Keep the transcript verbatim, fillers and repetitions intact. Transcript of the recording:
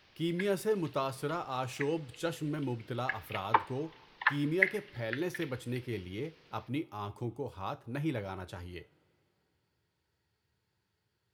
کیمیا سے متاثرہ آشوب چشم میں مبتلا افراد کو کیمیا کے پھیلنے سے بچنے کے لیے اپنی آنکھوں کو ہاتھ نہیں لگانا چاہیے۔